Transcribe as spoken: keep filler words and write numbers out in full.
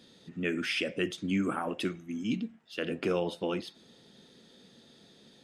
"No shepherd knew how to read," said a girl's voice.